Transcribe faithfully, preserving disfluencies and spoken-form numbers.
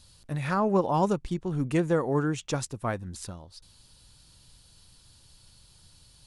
And how will all the people who give their orders justify themselves?